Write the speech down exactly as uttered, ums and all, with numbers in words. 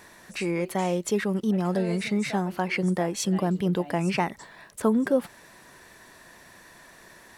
指在接种疫苗的人身上发生的新冠病毒感染，从各